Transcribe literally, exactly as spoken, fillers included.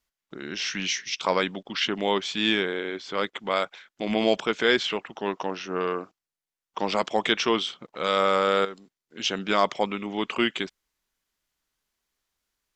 Euh, Je suis, je, je travaille beaucoup chez moi aussi et c'est vrai que bah, mon moment préféré, c'est surtout quand, quand je, quand j'apprends quelque chose. Euh, j'aime bien apprendre de nouveaux trucs et